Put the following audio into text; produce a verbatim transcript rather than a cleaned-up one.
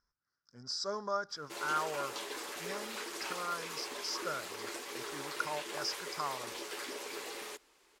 And so much of our end times study, if you would call eschatology,